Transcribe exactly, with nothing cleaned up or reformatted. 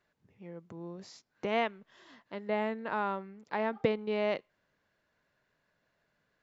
Mee Rebus, damn, and then um Ayam Penyet.